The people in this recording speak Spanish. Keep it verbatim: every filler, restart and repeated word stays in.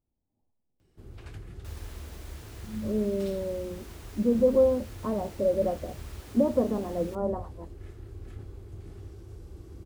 Eh, yo llegué a las tres de la tarde. No, perdón, a las nueve de la mañana.